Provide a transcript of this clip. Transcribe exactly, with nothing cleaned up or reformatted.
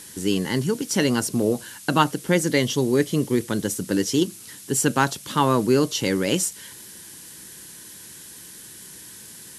Zine, and he'll be telling us more about the Presidential Working Group on Disability, the Sabat Power Wheelchair Race,